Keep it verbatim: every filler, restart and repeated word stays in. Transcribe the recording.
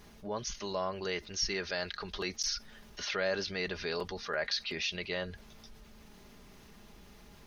Once the long latency event completes, the thread is made available for execution again.